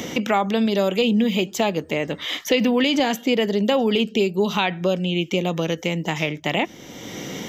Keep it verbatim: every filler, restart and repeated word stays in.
ಈ ಪ್ರಾಬ್ಲಮ್ ಇರೋರಿಗೆ ಇನ್ನೂ ಹೆಚ್ಚಾಗುತ್ತೆ ಅದು. ಸೊ ಇದು ಹುಳಿ ಜಾಸ್ತಿ ಇರೋದ್ರಿಂದ ಹುಳಿ ತೇಗು, ಹಾರ್ಟ್ ಬರ್ನ್ ಈ ರೀತಿ ಎಲ್ಲ ಬರುತ್ತೆ ಅಂತ ಹೇಳ್ತಾರೆ.